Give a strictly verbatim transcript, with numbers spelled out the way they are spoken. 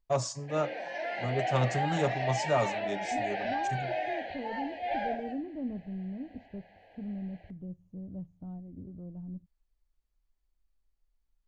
aslında böyle tanıtımının yapılması lazım diye Peki düşünüyorum. daha Çünkü önce Karadeniz pidelerini denedin mi? İşte sürmene pidesi vesaire gibi böyle hani